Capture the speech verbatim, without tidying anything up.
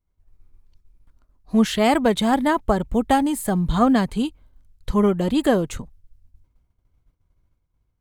હું શેરબજારના પરપોટાની સંભાવનાથી થોડો ડરી ગયો છું.